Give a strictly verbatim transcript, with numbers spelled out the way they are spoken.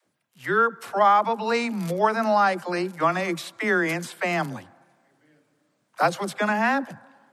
you're probably more than likely going to experience family. That's what's going to happen.